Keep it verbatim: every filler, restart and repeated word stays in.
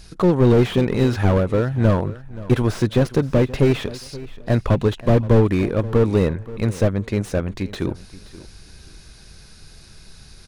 The relation is, however, known. It was suggested by Tatius and published by Bode of Berlin in seventeen seventy-two.